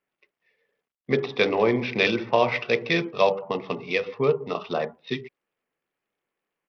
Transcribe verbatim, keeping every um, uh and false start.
Mit der neuen Schnellfahrstrecke braucht man von Erfurt nach Leipzig